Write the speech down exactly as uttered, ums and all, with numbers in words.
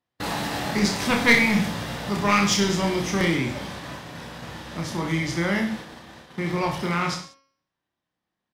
He's clipping the branches on the tree. That's what he's doing. People often ask,